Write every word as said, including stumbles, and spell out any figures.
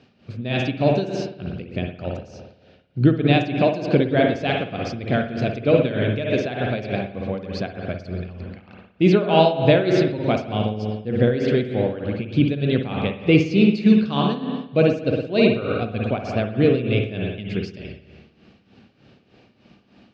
Nasty cultists? I'm a big fan of cultists. A group of nasty cultists could have grabbed a sacrifice, and the characters have to go there and get the sacrifice back before they're sacrificed to an elder god. These are all very simple quest models. They're very straightforward. You can keep them in your pocket. They seem too common, but it's the flavor of the quests that really make them interesting.